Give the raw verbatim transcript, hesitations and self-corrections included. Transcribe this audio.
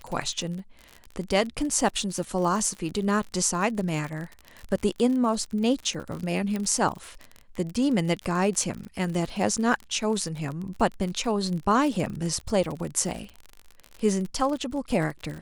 question, the dead conceptions of philosophy do not decide the matter, but the inmost nature of man himself, the demon that guides him and that has not chosen him, but been chosen by him, as Plato would say. His intelligible character